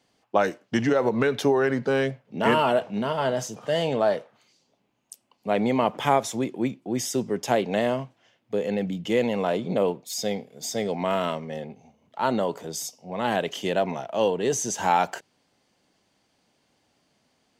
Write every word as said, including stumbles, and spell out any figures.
Like, did you have a mentor or anything? Nah, In- nah, that's the thing. Like, like me and my pops, we we we super tight now. But in the beginning, like, you know, sing, single mom, and I know because when I had a kid, I'm like, oh, this is how I could.